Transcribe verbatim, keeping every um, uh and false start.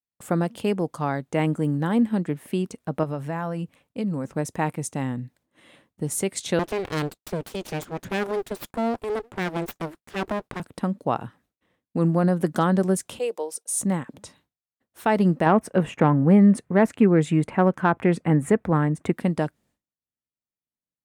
from a cable car dangling nine hundred feet above a valley in northwest Pakistan. The six children and two teachers were traveling to school in the province of Khyber Pakhtunkhwa when one of the gondola's cables snapped. Fighting bouts of strong winds, rescuers used helicopters and zip lines to conduct